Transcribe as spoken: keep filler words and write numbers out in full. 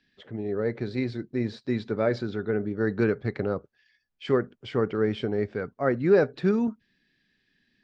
community, right? Because these these these devices are going to be very good at picking up short short duration A Fib. All right, you have two